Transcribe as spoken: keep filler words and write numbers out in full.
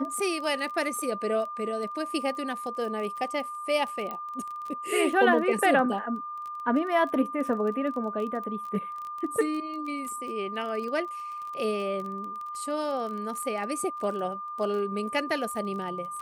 Sí, bueno, es parecido, pero, pero después fíjate una foto de una vizcacha, es fea, fea. Sí, yo las Como vi, que pero asusta. a, a mí me da tristeza porque tiene como carita triste. Sí, sí, no, igual em, yo no sé, a veces por los, por, me encantan los animales,